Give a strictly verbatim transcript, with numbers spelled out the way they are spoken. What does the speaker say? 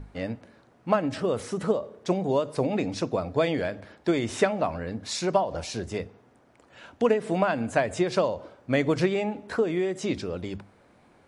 年，曼彻斯特中国总领事馆官员对香港人施暴的事件。布雷弗曼在接受美国之音特约记者李